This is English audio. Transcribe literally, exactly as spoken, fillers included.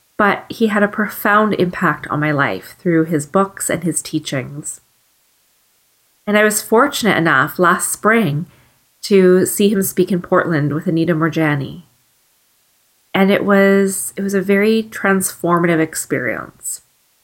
but he had a profound impact on my life through his books and his teachings. And I was fortunate enough last spring to see him speak in Portland with Anita Moorjani. And it was it was a very transformative experience.